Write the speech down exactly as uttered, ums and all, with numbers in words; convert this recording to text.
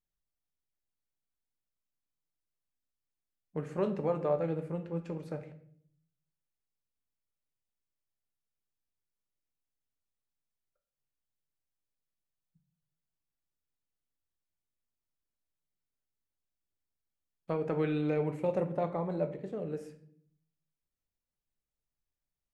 والفرونت برضه اعتقد الفرونت برضه شغله سهل. طب طب وال- والفلاتر بتاعك عمل الابلكيشن ولا لسه؟